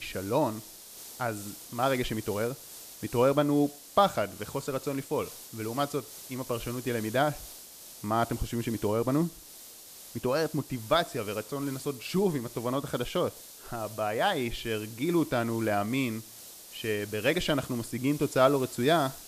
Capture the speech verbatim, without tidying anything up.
כישלון, אז מה הרגע שמתעורר? מתעורר בנו פחד וחוסר רצון לפעול. ולעומת זאת, אם הפרשנות היא למידה, מה אתם חושבים שמתעורר בנו? מתעוררת מוטיבציה ורצון לנסות שוב עם התובנות החדשות. הבעיה היא שהרגילו אותנו להאמין שברגע שאנחנו משיגים תוצאה לא רצויה,